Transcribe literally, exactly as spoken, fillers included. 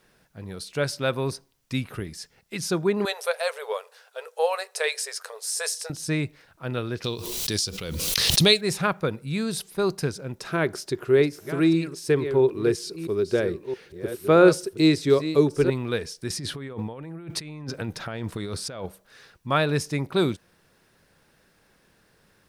and your stress levels decrease. It's a win-win for everyone, and all it takes is consistency and a little discipline. To make this happen, use filters and tags to create three simple lists for the day. The first is your opening list. This is for your morning routines and time for yourself. My list includes